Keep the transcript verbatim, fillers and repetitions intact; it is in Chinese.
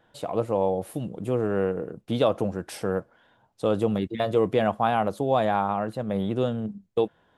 小的时候，父母就是比较重视吃，所以就每天就是变着花样的做呀，而且每一顿都